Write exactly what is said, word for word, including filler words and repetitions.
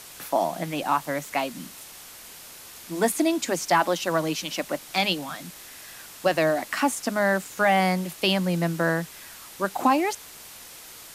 in the author's guidance. Listening to establish a relationship with anyone, whether a customer, friend, family member, requires